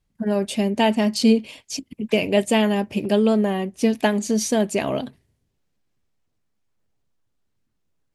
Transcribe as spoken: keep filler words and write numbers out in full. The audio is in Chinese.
朋友圈，大家去去点个赞啊，评个论啊，就当是社交了。